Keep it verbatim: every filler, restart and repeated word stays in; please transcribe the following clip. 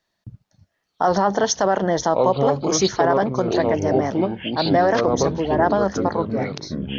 Els altres taverners del poble vociferaven contra Canyamel, en veure com s'apoderava dels parroquians.